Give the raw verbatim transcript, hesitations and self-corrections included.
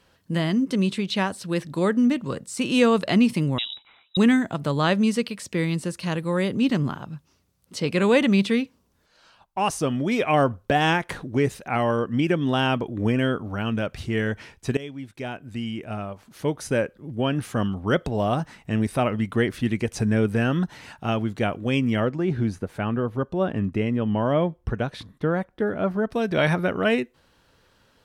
Then, Dimitri chats with Gordon Midwood, C E O of Anything World, winner of the Live Music Experiences category at Meet 'em Lab. Take it away, Dimitri. Awesome. We are back with our Meet 'em Lab winner roundup here. Today we've got the uh, folks that won from Ripla, and we thought it would be great for you to get to know them. Uh, we've got Wayne Yardley, who's the founder of Ripla, and Daniel Morrow, production director of Ripla. Do I have that right?